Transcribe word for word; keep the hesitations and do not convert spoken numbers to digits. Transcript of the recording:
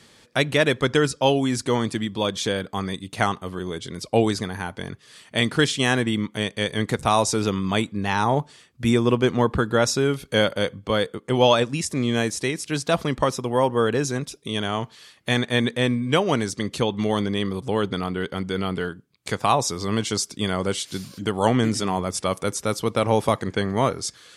I get it, but there's always going to be bloodshed on the account of religion. It's always going to happen. And Christianity and Catholicism might now be a little bit more progressive, uh, but, well, at least in the United States, there's definitely parts of the world where it isn't, you know, and, and, and no one has been killed more in the name of the Lord than under, than under Catholicism. It's just, you know, that's the Romans and all that stuff. That's, that's what that whole fucking thing was.